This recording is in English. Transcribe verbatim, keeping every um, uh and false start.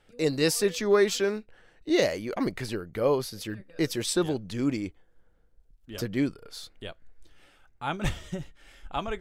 In this situation, yeah, you. I mean, because you're a ghost, it's your it's your civil yep. duty yep. to do this. Yep. I'm gonna I'm gonna